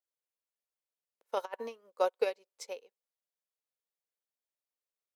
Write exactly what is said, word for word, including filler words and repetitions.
Forretningen godtgør dit tab.